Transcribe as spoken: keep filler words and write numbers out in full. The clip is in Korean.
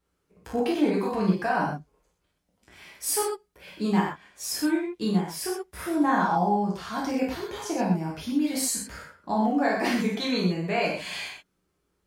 보기를 읽어보니까 숲이나 술이나 수프나 어, 다 되게 판타지 같네요. 비밀의 숲. 어, 뭔가 약간 느낌이 있는데